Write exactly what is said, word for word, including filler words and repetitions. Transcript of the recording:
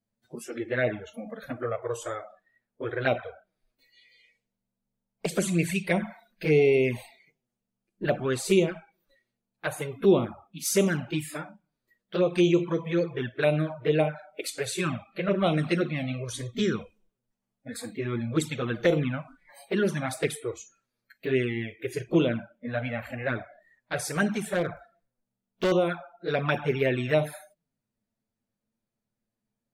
recursos literarios, como por ejemplo la prosa o el relato. Esto significa que la poesía acentúa y semantiza todo aquello propio del plano de la expresión, que normalmente no tiene ningún sentido, en el sentido lingüístico del término, en los demás textos que, que circulan en la vida en general. Al semantizar toda la materialidad